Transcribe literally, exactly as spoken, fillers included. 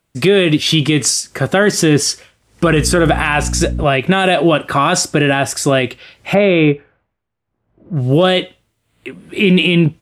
good, she gets catharsis, but it sort of asks, like, not at what cost, but it asks, like, hey, what in in